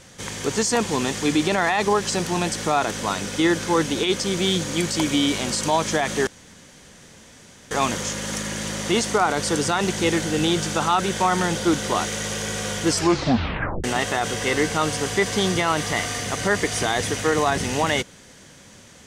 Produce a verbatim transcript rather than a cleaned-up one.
With this implement, we begin our AgWorks Implements product line, geared toward the A T V, U T V, and small tractor owners. These products are designed to cater to the needs of the hobby farmer and food plot. This liquid knife applicator comes with a fifteen gallon tank, a perfect size for fertilizing one acre.